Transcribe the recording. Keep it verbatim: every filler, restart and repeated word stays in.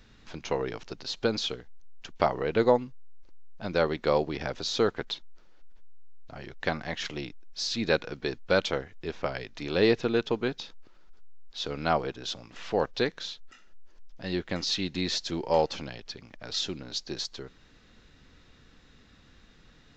inventory of the dispenser to power it on, and there we go, we have a circuit. Now you can actually see that a bit better if I delay it a little bit. So now it is on four ticks, and you can see these two alternating as soon as this turns.